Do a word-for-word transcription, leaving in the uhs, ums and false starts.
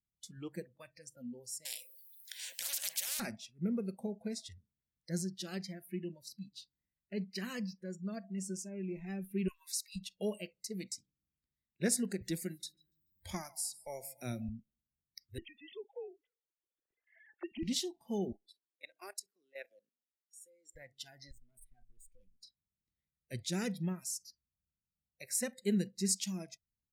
to look at what does the law say. Because a judge, remember the core question, does a judge have freedom of speech? A judge does not necessarily have freedom of speech or activity. Let's look at different parts of um, the Judicial Code. The Judicial Code in Article eleven says that judges must have restraint. A judge must, except in the discharge